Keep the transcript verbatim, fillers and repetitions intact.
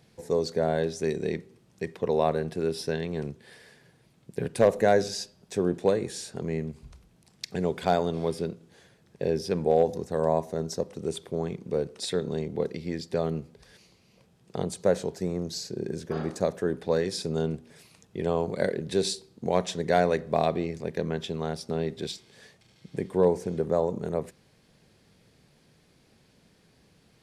Those guys, they, they, they put a lot into this thing, and they're tough guys to replace. I mean, I know Kylan wasn't as involved with our offense up to this point, but certainly what he's done on special teams is going to be tough to replace. And then, you know, just watching a guy like Bobby, like I mentioned last night, just the growth and development of